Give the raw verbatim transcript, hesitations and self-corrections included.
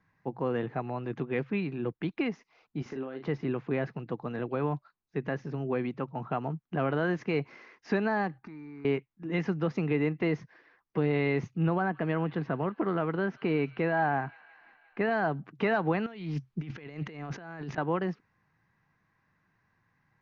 poco del jamón de tu jefe y lo piques y se lo eches y lo frías junto con el huevo. Si te haces un huevito con jamón. La verdad es que suena que esos dos ingredientes pues no van a cambiar mucho el sabor, pero la verdad es que queda, queda, queda bueno y diferente. O sea, el sabor es